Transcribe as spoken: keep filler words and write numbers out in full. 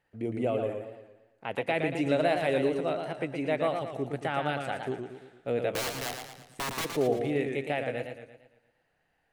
เบียวๆเลยอาจจะใกล้เป็นจริงแล้วก็ได้ใครจะรู้ถ้าถ้าเป็นจริงได้ก็ขอบคุณพระเจ้ามากสาธุเออแต่โกงพี่ใกล้ๆไปนะ